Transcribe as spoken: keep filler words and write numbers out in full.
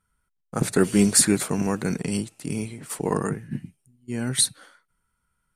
After being sealed for more than eighty-four years.